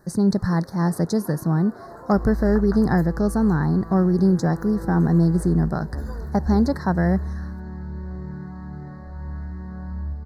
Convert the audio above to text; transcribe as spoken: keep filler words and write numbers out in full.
listening to podcasts such as this one, or prefer reading articles online or reading directly from a magazine or book. I plan to cover